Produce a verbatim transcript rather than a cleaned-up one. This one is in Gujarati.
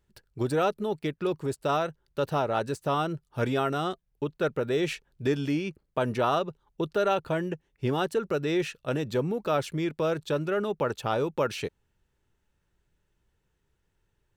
ગુજરાતનો કેટલોક વિસ્તાર તથા રાજસ્થાન, હરિયાણા, ઉત્તર પ્રદેશ, દિલ્હી, પંજાબ, ઉત્તરાખંડ, હિમાચલ પ્રદેશ અને જમ્મુ કાશ્મીર પર ચંદ્રનો પડછાયો પડશે.